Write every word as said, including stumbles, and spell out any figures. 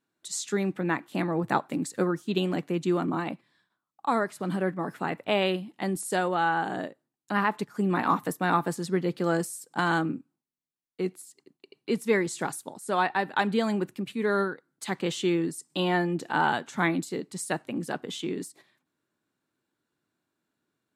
to stream from that camera without things overheating like they do on my R X one hundred Mark five A. And so uh, and I have to clean my office. My office is ridiculous. Um, it's it's very stressful. So I, I've, I'm dealing with computer tech issues and uh, trying to to set things up issues.